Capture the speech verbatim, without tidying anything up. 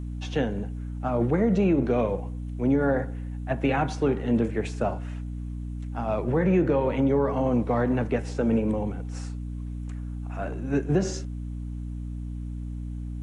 Question, uh, where do you go when you're at the absolute end of yourself? Uh, where do you go in your own Garden of Gethsemane moments? Uh, th this